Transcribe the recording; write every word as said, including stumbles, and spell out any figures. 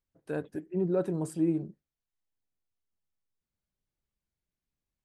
تديني دلوقتي المصريين.